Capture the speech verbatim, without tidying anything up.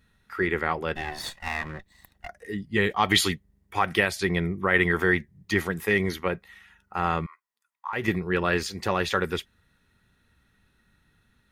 creative outlet is. Um, yeah, obviously, podcasting and writing are very different things, but um, I didn't realize until I started this